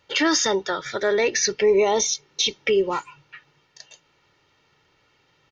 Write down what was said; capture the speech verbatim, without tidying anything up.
Natural Center for the Lake Superior Chippewa.